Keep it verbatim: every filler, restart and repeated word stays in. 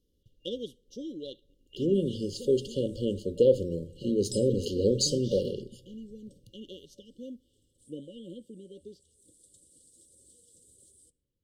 And it was true, like... During his first campaign for governor, he was known as Lonesome Dave. Anyone any, uh, stop him? You know, Marlon Humphrey knew about this.